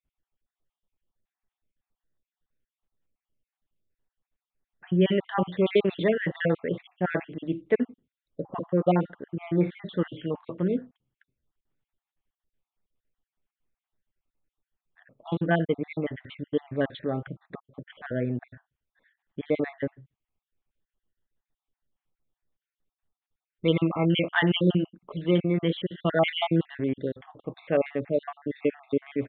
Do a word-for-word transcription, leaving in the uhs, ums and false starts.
Yerini tam söyleyemeyeceğim. Etrafı eski tarihi gittim. O kapıdan gelmesini soruyorsun o kapının. Onu ben de bilemedim. Şimdi hızlı açılan kapıdan kapı sarayında. Bilemedim. Benim annem, annemin kuzeninin eşi saraydan müdürüydü. Kapı sarayda falan müdürü geçiyor.